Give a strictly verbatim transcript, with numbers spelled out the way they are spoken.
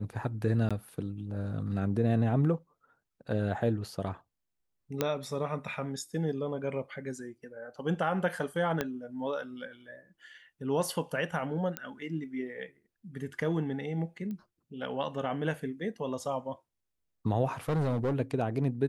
كان في حد هنا في ال- من عندنا يعني عامله. آه، حلو الصراحة. لا بصراحة انت حمستني اللي انا اجرب حاجة زي كده يعني. طب انت عندك خلفية عن المو... ال... ال... الوصفة بتاعتها عموما، او ايه اللي بي... بتتكون من ايه ممكن، لو اقدر اعملها في البيت ولا صعبة؟ ما هو حرفيا زي ما بقول لك كده، عجينة بيض